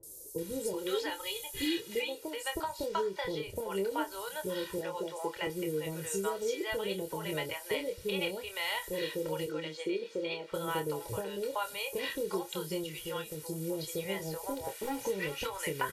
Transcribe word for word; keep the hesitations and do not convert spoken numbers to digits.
Au douze avril, puis des vacances partagées pour les trois zones, le retour en classe est prévu le vingt-six avril pour les maternelles et les primaires. Pour les collèges et les lycées, il faudra attendre le trois mai. Quant aux étudiants, ils pourront continuer à se rendre en cours une journée par